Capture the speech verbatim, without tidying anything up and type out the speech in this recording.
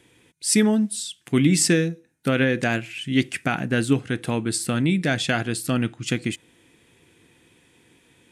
سیمونز پلیس داره در یک بعد از ظهر تابستانی در شهرستان کوچکش